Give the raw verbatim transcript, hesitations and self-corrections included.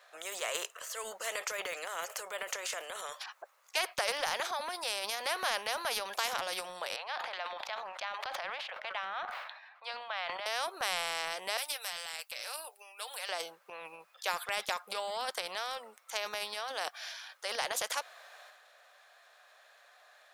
Như vậy, through penetrating á hả? Through penetration đó hả? Cái tỷ lệ nó không có nhiều nha. Nếu mà nếu mà dùng tay hoặc là dùng miệng á, thì là một trăm phần trăm có thể reach được cái đó. Nhưng mà nếu mà nếu như mà là kiểu đúng nghĩa là chọt ra chọt vô á, thì nó theo Mel nhớ là tỷ lệ nó sẽ thấp.